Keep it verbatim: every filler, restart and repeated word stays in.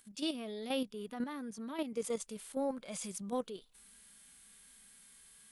Dear lady, the man's mind is as deformed as his body.